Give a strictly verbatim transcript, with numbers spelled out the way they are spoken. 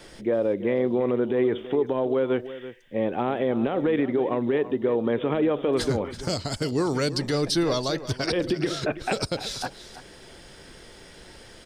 Got a game going on today. It's football weather, and I am not ready to go. I'm ready to go, man. So how y'all fellas doing? We're ready to go, too. I like that. Ready to go.